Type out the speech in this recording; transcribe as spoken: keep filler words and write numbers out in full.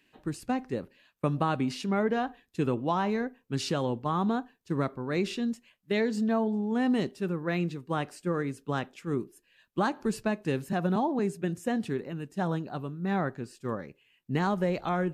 perspective. From Bobby Shmurda to The Wire, Michelle Obama to reparations, there's no limit to the range of Black stories, Black truths. Black perspectives haven't always been centered in the telling of America's story. Now they are